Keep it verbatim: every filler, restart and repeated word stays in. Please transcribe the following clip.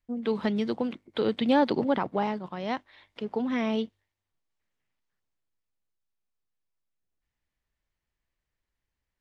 tôi hình như tôi cũng tôi tôi nhớ tôi cũng có đọc qua rồi á, kiểu cũng hay.